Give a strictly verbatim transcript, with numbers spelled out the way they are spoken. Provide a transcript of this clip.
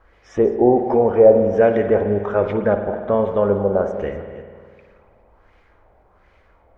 C'est au qu'on réalisa les derniers travaux d'importance dans le monastère.